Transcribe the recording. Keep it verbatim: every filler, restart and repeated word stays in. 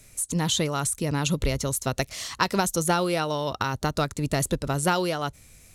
našej lásky a nášho priateľstva. Tak ak vás to zaujalo a táto aktivita es pé pé vás zaujala,